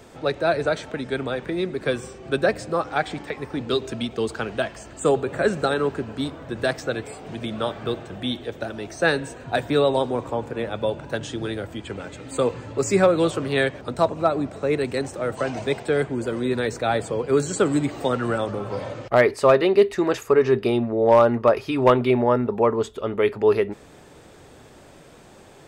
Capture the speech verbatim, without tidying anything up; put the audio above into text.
like that is actually pretty good in my opinion, because the deck's not actually technically built to beat those kind of decks. So because Dino could beat the decks that it's really not built to beat, if that makes sense, I feel a lot more confident about potentially winning our future matchups. So we'll see how it goes from here. On top of that, we played against our friend Victor, who's a really nice guy. So it was just a really fun round overall. All right, so I didn't get too much footage of game one, but he won game one. The board was unbreakable. He had